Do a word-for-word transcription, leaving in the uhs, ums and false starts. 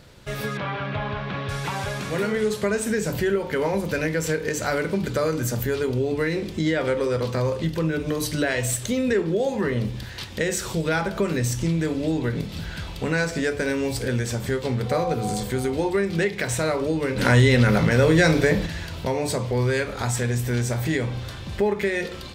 Bueno amigos, para este desafío lo que vamos a tener que hacer es haber completado el desafío de Wolverine y haberlo derrotado y ponernos la skin de Wolverine. Es jugar con la skin de Wolverine. Una vez que ya tenemos el desafío completado de los desafíos de Wolverine, de cazar a Wolverine ahí en Alameda Aullante, vamos a poder hacer este desafío. Porque